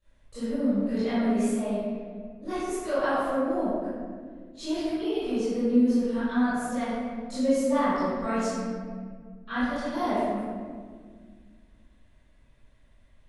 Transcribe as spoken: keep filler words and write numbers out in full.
To whom could Emily say, "Let us go out for a walk"? She had communicated the news of her aunt's death to Miss Ladd at Brighton, and had heard from